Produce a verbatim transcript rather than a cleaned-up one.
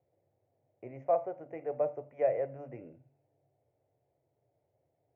it is faster to take the bus to P I L Building